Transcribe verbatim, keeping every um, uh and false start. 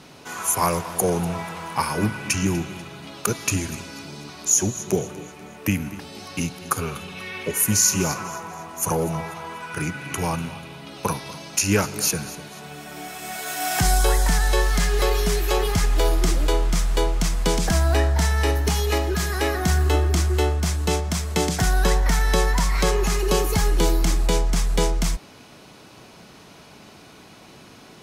Falcon Audio Kediri, support tim Eagle Official from Ridwan Production.